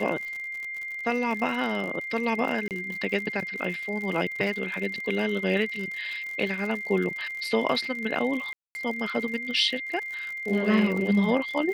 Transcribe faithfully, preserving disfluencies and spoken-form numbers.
طلع بقى طلع بقى المنتجات بتاعة الايفون والايباد والحاجات دي كلها اللي غيرت ال- العالم كله. بس هو اصلا من الاول خالص هم خدوا منه الشركة يا و- لهوي. وانهار خالص.